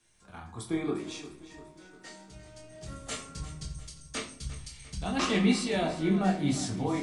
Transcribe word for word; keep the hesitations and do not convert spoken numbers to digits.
Ranko Stojlović. Današnja emisija ima i svoj